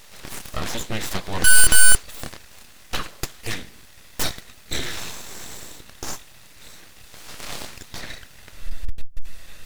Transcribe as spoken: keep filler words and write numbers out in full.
Ale volgens mij staat worden.